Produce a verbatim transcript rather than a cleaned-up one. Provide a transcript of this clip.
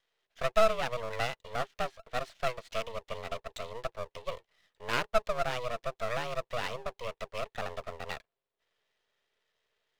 பிரிட்டோரியாவில் உள்ள லோப்டஸ் வெர்ஸ்ஃபெல்ட் ஸ்டேடியத்தில் நடைபெற்ற இந்த போட்டியில் நாற்பத்தி ஓராயிரத்து தொள்ளாயிரத்து ஐம்பத்தி எட்டு பேர் கலந்து கொண்டனர்.